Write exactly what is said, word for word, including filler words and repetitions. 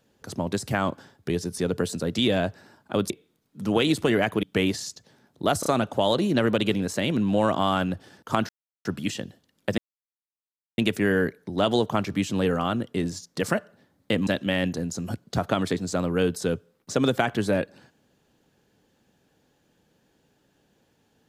a small discount because it's the other person's idea. I would say the way you split your equity based less on equality and everybody getting the same and more on contribution. I think, I think if your level of contribution later on is different, it might meant and some tough conversations down the road. So some of the factors that